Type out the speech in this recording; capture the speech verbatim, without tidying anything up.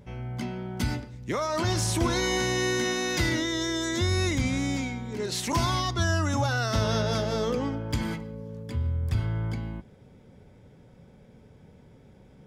You're as sweet as strawberry wine.